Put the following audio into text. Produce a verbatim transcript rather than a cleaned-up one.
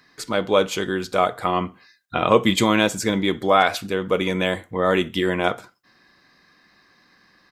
my blood sugars dot com. I uh, hope you join us. It's going to be a blast with everybody in there. We're already gearing up.